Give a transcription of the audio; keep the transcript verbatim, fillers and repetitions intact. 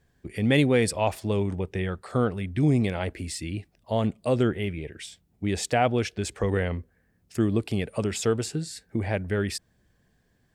in many ways offload what they are currently doing in I P C on other aviators. We established this program through looking at other services who had very